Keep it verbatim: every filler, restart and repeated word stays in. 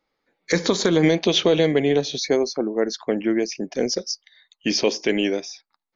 Estos elementos suelen venir asociados a lugares con lluvias intensas y sostenidas.